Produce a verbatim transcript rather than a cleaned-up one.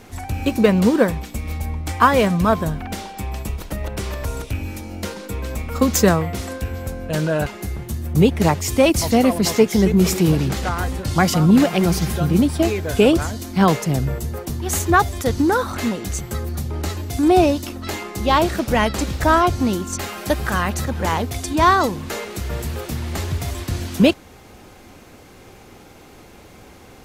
Ik ben moeder. I am mother. Goed zo. En, uh, Mick raakt steeds verder verstrikt in het mysterie. Maar zijn nieuwe Engelse vriendinnetje, Kate, helpt hem. Je snapt het nog niet. Mick, jij gebruikt de kaart niet. De kaart gebruikt jou. Mick